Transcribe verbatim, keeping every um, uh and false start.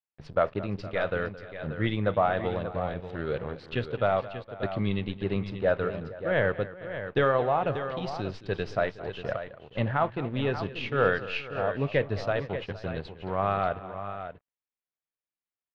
It's about getting together and reading the Bible and going through it, or it's just about the community getting together in prayer. But there are a lot of pieces to discipleship. And how can we as a church uh, look at discipleship in this broad